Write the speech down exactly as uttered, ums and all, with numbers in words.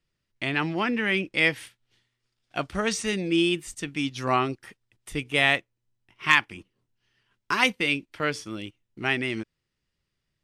And I'm wondering if a person needs to be drunk to get happy. I think, personally, my name is